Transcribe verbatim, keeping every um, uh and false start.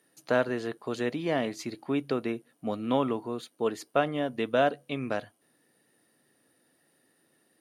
Más tarde recorrería el circuito de monólogos por España de bar en bar.